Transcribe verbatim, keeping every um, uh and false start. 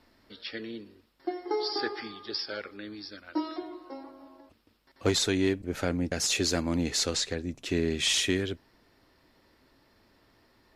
چنین سپید سر نمیزند. آقای سایه بفرمایید از چه زمانی احساس کردید که شعر